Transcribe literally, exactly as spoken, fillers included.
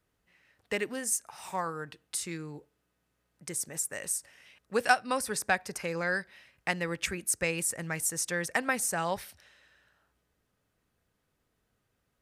that it was hard to dismiss this. With utmost respect to Taylor and the retreat space and my sisters and myself,